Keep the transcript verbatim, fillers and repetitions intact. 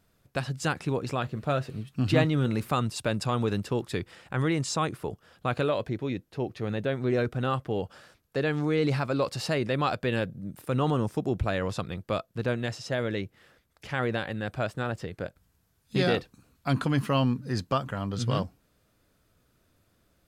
That's exactly what he's like in person. He's mm-hmm. genuinely fun to spend time with and talk to, and really insightful. Like a lot of people you talk to and they don't really open up, or they don't really have a lot to say. They might have been a phenomenal football player or something, but they don't necessarily carry that in their personality. But he yeah. did. And coming from his background as mm-hmm. well.